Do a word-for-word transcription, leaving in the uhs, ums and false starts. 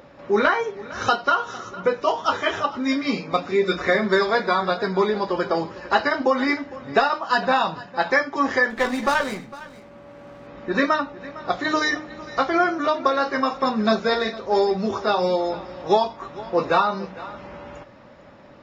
אולי חתך בתוך אחיך הפנימי מטריד אתכם ויורד דם ואתם בולים אותו בטעות. אתם בולים דם אדם. אתם כולכם קניבלים. יודעים מה? אפילו אם, אפילו אם לא בלעתם אף פעם נזלת או מוכתה או רוק או דם,